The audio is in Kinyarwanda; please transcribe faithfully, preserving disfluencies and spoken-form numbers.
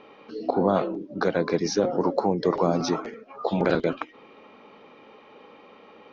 kubagaragariza urukundo rwanjye kumugaragaro